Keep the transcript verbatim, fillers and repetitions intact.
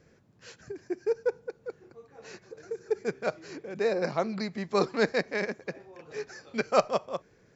They're hungry people man no